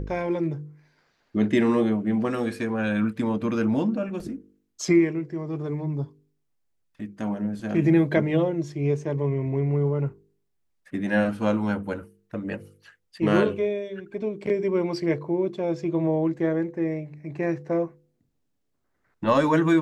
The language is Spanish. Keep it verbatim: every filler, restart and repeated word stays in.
estaba hablando. Igual tiene uno que es bien bueno que se llama El último tour del mundo, algo así. Sí, el último tour del mundo. Sí, está bueno ese Sí, tiene álbum. un camión, sí, ese álbum es muy, muy bueno. Sí, tiene su álbum es bueno también. Sí, ¿Y tú mal. qué, qué, tú- qué tipo de música escuchas? Así como últimamente, ¿en, en qué has estado? No, igual voy